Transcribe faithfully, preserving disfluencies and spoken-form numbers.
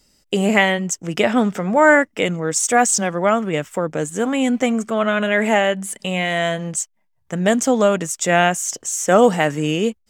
And we get home from work and we're stressed and overwhelmed. We have four bazillion things going on in our heads, and the mental load is just so heavy.